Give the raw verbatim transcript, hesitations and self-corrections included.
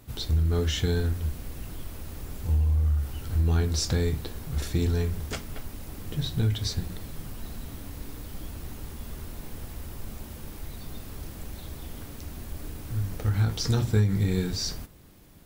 It's an emotion or a mind state, a feeling, just noticing. Perhaps nothing is